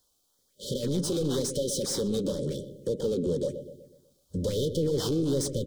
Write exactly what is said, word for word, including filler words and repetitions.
Хранителем я стал совсем недавно, около года. До этого жил я с